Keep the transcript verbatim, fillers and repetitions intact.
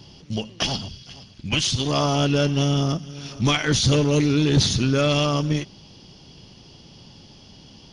بشرى لنا معشر الإسلام